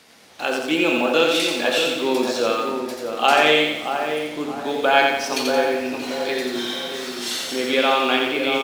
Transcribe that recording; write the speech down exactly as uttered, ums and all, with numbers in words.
As being a mother, as she goes, uh, I I could go back somewhere in maybe around nineteen eighty.